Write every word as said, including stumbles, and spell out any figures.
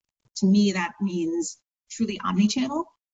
To me, that means truly omni-channel.